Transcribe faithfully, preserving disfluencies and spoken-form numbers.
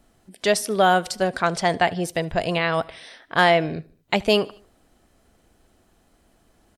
just loved the content that he's been putting out. Um, I think